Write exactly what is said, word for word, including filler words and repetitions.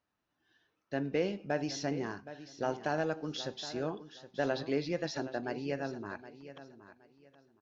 També va dissenyar l'altar de la Concepció de l'església de Santa Maria del Mar.